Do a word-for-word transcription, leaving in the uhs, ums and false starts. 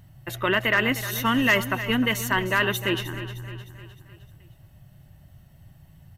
Las colaterales son la estación de San Galo Station.